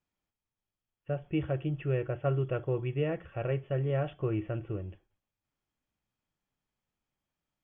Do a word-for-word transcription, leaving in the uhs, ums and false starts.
Zazpi jakintsuek azaldutako bideak jarraitzaile asko izan zuen.